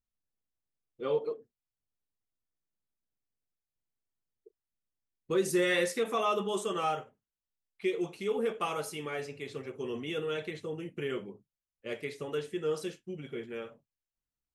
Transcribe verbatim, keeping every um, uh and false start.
Eu, eu- pois é, esse que eu ia falar do Bolsonaro. Que, o que eu reparo assim mais em questão de economia não é a questão do emprego, é a questão das finanças públicas, né?